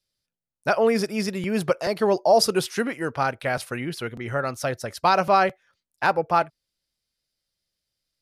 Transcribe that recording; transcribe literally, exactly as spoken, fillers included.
Not only is it easy to use, but Anchor will also distribute your podcast for you so it can be heard on sites like Spotify, Apple Podcasts,